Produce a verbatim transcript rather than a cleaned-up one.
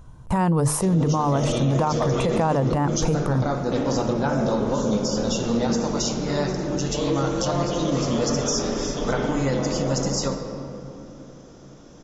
Can was soon demolished and the doctor took out a damp paper. Naprawdę poza drogami do obwodnic naszego miasta właściwie w tym budżecie nie ma żadnych innych inwestycji. Brakuje tych inwestycji,